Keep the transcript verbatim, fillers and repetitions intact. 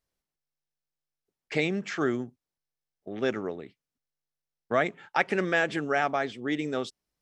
came true literally, right? I can imagine rabbis reading those